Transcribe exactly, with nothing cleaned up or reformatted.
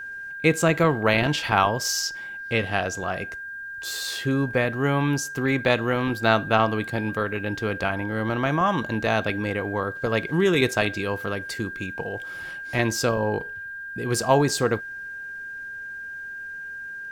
It's like a ranch house. It has like two bedrooms, three bedrooms. Now, now that we converted into a dining room, and my mom and dad like made it work, but like really it's ideal for like two people. And so it was always sort of